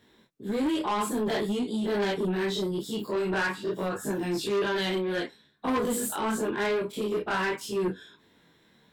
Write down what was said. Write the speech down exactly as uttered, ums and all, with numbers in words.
really awesome that you even, like you mentioned, you keep going back to the book, sometimes read on it, and you're like, oh, this is awesome, I will take it back to